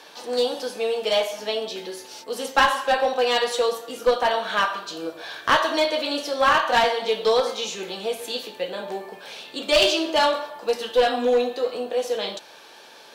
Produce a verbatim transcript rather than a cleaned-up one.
quinhentos mil ingressos vendidos. Os espaços para acompanhar os shows esgotaram rapidinho. A turnê teve início lá atrás, no dia doze de julho, em Recife, Pernambuco, e desde então, com uma estrutura muito impressionante.